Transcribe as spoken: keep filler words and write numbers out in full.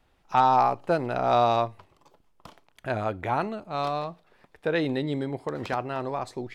A ten uh, uh, gun, uh, který není mimochodem žádná nová sloučenina,